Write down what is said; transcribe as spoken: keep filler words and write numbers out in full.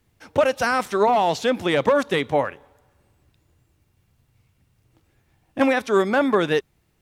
But it's, after all, simply a birthday party. And we have to remember that